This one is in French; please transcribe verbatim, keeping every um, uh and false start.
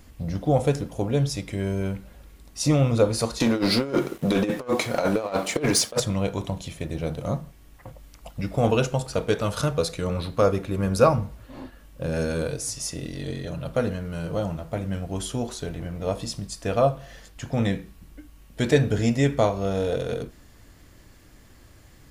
Du coup, en fait, le problème, c'est que si on nous avait sorti le jeu de l'époque à l'heure actuelle, je sais pas si on aurait autant kiffé déjà de un. Du coup, en vrai, je pense que ça peut être un frein parce qu'on joue pas avec les mêmes armes. Euh, c'est, c'est- on n'a pas les mêmes, ouais, on n'a pas les mêmes ressources, les mêmes graphismes, et cetera. Du coup, on est peut-être bridé par, euh,